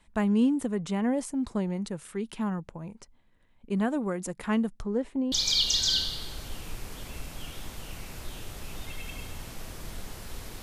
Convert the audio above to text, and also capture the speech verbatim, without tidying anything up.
by means of a generous employment of free counterpoint, in other words, a kind of polyphony.